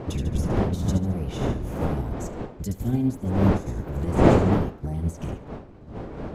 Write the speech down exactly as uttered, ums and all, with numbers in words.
Nature's first generation of frogs defines the nature of this unique landscape.